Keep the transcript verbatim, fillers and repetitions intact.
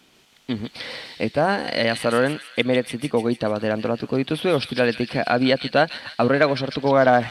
Eta azaroaren hemeretzitik hogeita batera antolatuko dituzue, ostiraletik abiatuta, aurrera gozartuko gara